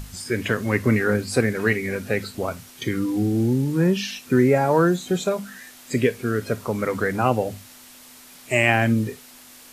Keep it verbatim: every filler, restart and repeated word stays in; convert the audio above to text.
in term, like when you're sitting there reading it, it takes, what, two-ish, three hours or so to get through a typical middle grade novel. And